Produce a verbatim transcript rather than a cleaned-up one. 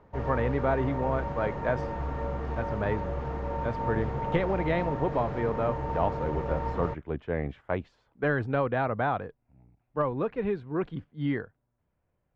in front of anybody he wants. Like, that's that's amazing. That's pretty. You can't win a game on the football field, though. Also, with that surgically changed face. There is no doubt about it. Bro, look at his rookie year.